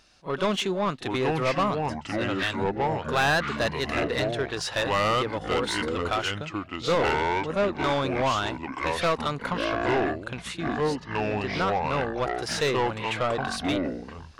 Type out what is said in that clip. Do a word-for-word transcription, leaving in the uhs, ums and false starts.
Or don't you want to be a Drabant? said Olenin, glad that it had entered his head to give a horse to Lukashka, though, without knowing why, he felt uncomfortable, confused, did not know what to say when he tried to speak.